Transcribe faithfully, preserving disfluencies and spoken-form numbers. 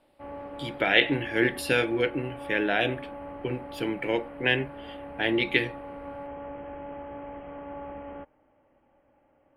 Die beiden Hölzer wurden verleimt und zum Trocknen einige